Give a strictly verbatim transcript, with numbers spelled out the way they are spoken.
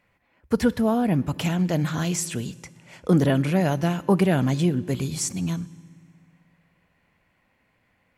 På trottoaren på Camden High Street, under den röda och gröna julbelysningen.